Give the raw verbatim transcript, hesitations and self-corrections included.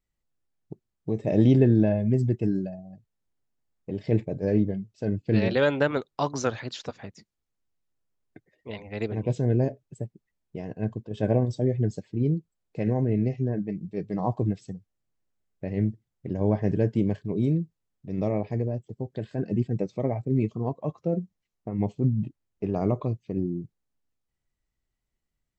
وتقليل ال- نسبة ال- الخلفة تقريبا بسبب الفيلم ده. غالبا ده من اقذر الحاجات اللي شفتها في حياتي، يعني غالبا أنا يعني. قسما بالله سف... يعني أنا كنت شغال أنا وأصحابي وإحنا مسافرين كنوع من إن إحنا بن... ب- بنعاقب نفسنا، فاهم؟ اللي هو إحنا دلوقتي مخنوقين، بندور على حاجة بقى تفك الخنقة دي، فأنت تتفرج على فيلم يخنقك أكتر. فالمفروض العلاقة في ال...